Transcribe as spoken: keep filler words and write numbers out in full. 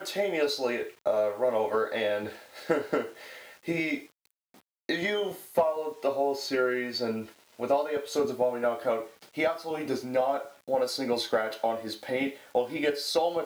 simultaneously uh, run over, and he, if you followed the whole series, and with all the episodes of While We Knockout, he absolutely does not want a single scratch on his paint. Well, he gets so much